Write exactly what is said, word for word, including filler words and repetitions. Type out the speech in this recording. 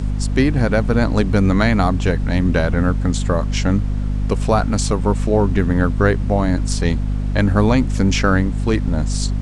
Speed had evidently been the main object aimed at in her construction, the flatness of her floor giving her great buoyancy, and her length ensuring fleetness.